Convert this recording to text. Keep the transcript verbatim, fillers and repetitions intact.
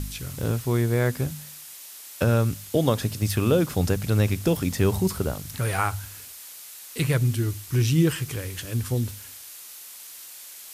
uh, voor je werken. Um, ondanks dat je het niet zo leuk vond, heb je dan denk ik toch iets heel goed gedaan. Nou ja, ik heb natuurlijk plezier gekregen. En ik vond